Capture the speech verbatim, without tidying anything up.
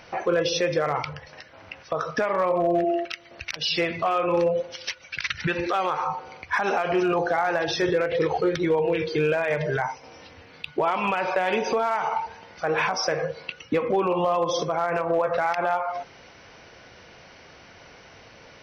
يأكل الشجرة فاغتره الشيطان بالطمع هل أدلك على شجرة الخلد وملك لا يبلى. وأما ثالثها فالحسد. يقول الله سبحانه وتعالى